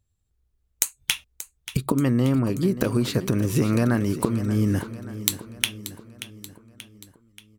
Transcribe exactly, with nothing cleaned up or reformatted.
ikumi n'emwe giitaho ishatu nizingana na ikumi niina.